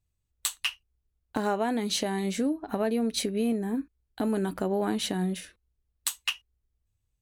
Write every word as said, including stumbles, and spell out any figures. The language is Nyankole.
aha baana nshanju abari omu kibiina hamwe na kabo ow'anshanju.